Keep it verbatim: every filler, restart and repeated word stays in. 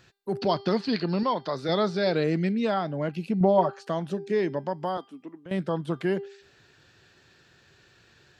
O Poatan fica, meu irmão, tá zero a zero, é M M A, não é kickbox, tal, não sei o quê, bababá, tudo bem, tal, não sei o quê.